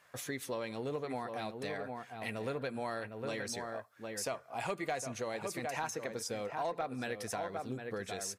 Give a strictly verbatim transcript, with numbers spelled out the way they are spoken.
free flowing, a little bit more out there, and a little bit more layer zero. So I hope you guys enjoyed this fantastic episode all about mimetic desire with Luke Burgess.